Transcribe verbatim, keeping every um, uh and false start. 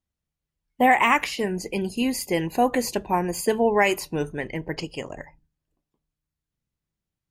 Their actions in Houston focused upon the civil rights movement in particular.